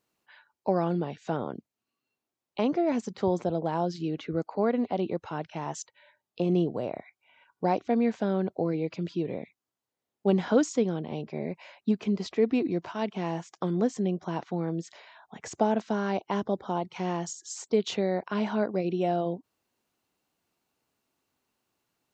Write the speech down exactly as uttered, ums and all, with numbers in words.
or on my phone. Anchor has the tools that allows you to record and edit your podcast anywhere, right from your phone or your computer. When hosting on Anchor, you can distribute your podcast on listening platforms like Spotify, Apple Podcasts, Stitcher, iHeartRadio,